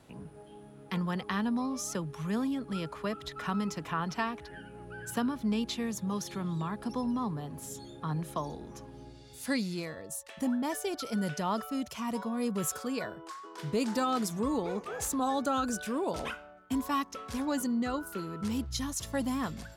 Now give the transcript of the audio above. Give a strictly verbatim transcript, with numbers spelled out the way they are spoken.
And when animals so brilliantly equipped come into contact, some of nature's most remarkable moments unfold. For years, the message in the dog food category was clear. Big dogs rule, small dogs drool. In fact, there was no food made just for them.